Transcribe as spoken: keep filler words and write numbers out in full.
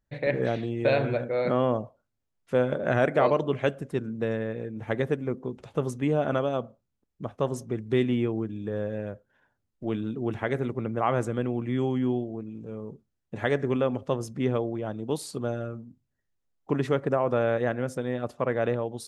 يعني فاهمك اه اه. آه. فهرجع اه برضو لحتة ال- الحاجات اللي كنت بتحتفظ بيها انا بقى. محتفظ بالبيلي وال... وال... والحاجات اللي كنا بنلعبها زمان واليويو وال... الحاجات دي كلها محتفظ بيها. ويعني بص، ما كل شويه كده اقعد يعني مثلا ايه اتفرج عليها وابص